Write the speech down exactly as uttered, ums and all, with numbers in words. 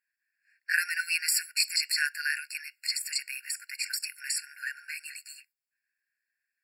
Hromenou jsou čtyři přátelé rodiny, přestože by jim ve skutečnosti unesl mnohem méně lidí.